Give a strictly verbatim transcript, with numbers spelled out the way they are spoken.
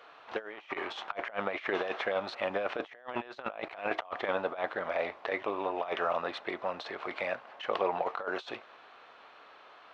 their issues. I try and make sure that trims, and if a chairman isn't, I kind of talk to him in the back room, hey, take it a little lighter on these people and see if we can't show a little more courtesy.